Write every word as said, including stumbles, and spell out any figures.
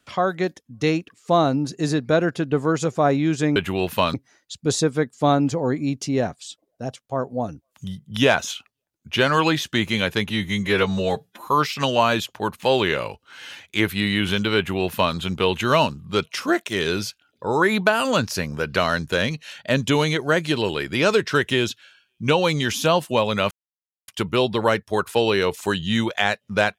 target date funds? Is it better to diversify using individual fund specific funds or E T Fs? That's part one. Yes. Generally speaking, I think you can get a more personalized portfolio if you use individual funds and build your own. The trick is rebalancing the darn thing and doing it regularly. The other trick is knowing yourself well enough to build the right portfolio for you at that